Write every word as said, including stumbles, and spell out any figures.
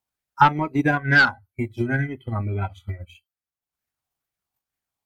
اما دیدم نه، هیچ جوره نمیتونم ببخشمش.